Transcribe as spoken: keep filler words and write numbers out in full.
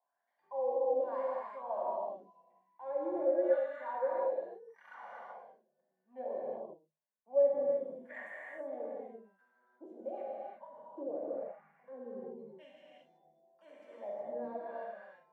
Oh my God. Are you a real dragon? No. We're going to be best friends. Yeah, of course. I'm rich. It's a dragon.